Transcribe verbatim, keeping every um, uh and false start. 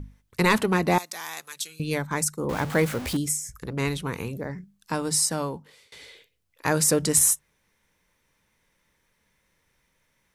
And after my dad died, my junior year of high school, I prayed for peace and to manage my anger. I was so, I was so dis.